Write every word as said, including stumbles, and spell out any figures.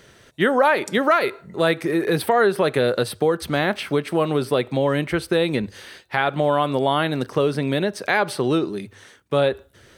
You're right. You're right. Like, as far as like a, a sports match, which one was like more interesting and had more on the line in the closing minutes? Absolutely. But